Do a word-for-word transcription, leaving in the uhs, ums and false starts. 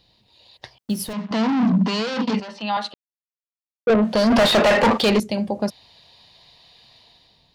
Isso é tão deles, assim, eu acho que não tanto, acho até porque eles têm um pouco